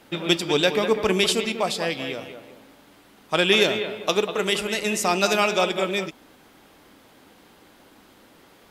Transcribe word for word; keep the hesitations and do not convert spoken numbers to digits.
ਵਿੱਚ ਬੋਲਿਆ क्योंकि परमेश्वर की भाषा हैगी आ। हालेलुया। अगर परमेश्वर ने इंसानों के नाल गल करनी